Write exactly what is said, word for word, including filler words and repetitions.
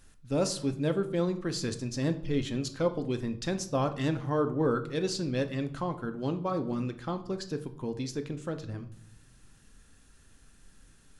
Thus, with never-failing persistence and patience coupled with intense thought and hard work, Edison met and conquered one by one the complex difficulties that confronted him.